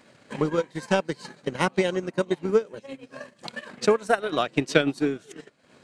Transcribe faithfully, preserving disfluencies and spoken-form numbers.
We work to establish and happy and in the companies we work with. So what does that look like in terms of